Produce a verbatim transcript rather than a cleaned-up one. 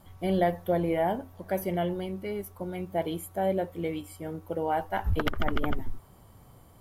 En la actualidad, ocasionalmente es comentarista de la televisión croata e italiana.